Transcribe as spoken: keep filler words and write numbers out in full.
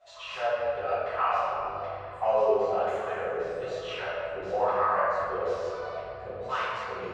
check dot com. Follow us on Twitter. This check for more R X books. Complaints can be